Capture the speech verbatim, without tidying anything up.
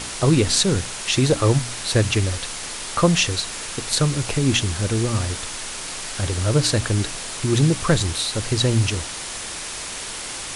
"Oh yes, sir, she's at home," said Jeanette, conscious that some occasion had arrived, and in another second he was in the presence of his angel.